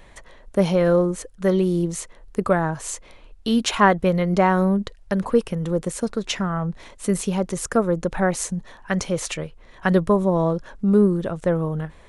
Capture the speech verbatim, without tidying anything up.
The hills, the leaves, the grass, each had been endowed and quickened with a subtle charm since he had discovered the person and history, and above all, mood of their owner.